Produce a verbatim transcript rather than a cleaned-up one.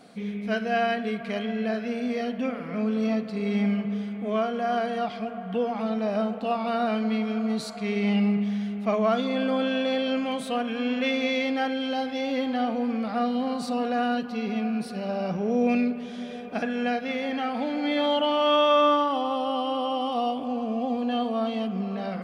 فذلك الذي يدع اليتيم ولا يحض على طعام المسكين فويل للمصلين الذين هم عن صلاتهم ساهون الذين هم يراءون